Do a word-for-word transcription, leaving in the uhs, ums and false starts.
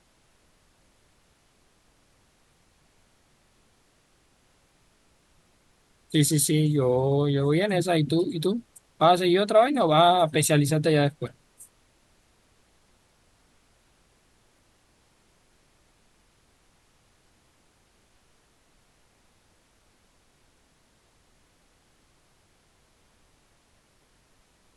Sí, sí, sí, yo, yo voy en esa. ¿Y tú? ¿Y tú? ¿Vas a seguir otra vaina o vas a especializarte ya después?